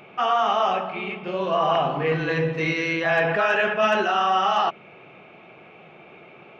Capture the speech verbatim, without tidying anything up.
की दुआ मिलती है करबला